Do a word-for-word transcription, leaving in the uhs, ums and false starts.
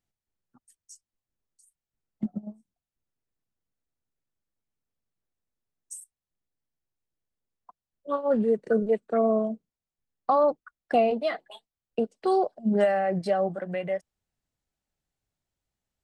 Oh gitu gitu. Oh kayaknya itu nggak jauh berbeda